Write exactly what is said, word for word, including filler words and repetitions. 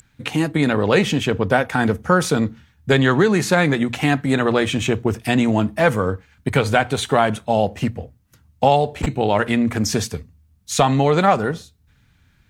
can't be in a relationship with that kind of person, then you're really saying that you can't be in a relationship with anyone ever, because that describes all people. All people are inconsistent, some more than others.